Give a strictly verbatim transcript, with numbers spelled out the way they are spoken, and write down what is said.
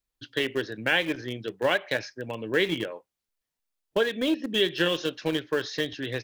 newspapers and magazines are broadcasting them on the radio. What it means to be a journalist of the twenty-first century has